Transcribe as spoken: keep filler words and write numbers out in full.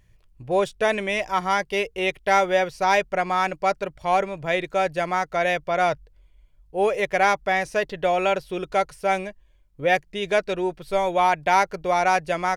बोस्टनमे अहाँकेँ एकटा व्यवसाय प्रमाणपत्र फॉर्म भरि कऽ जमा करय पड़त, ओ एकरा पैंसठि डॉलर शुल्कक सङ्ग व्यक्तिगत रूपसँ वा डाक द्वारा जमा कराओल जा सकैत अछि।